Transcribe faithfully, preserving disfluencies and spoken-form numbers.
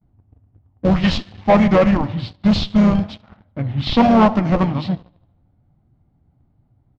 or he's fuddy-duddy, or he's distant, and he's somewhere up in heaven and doesn't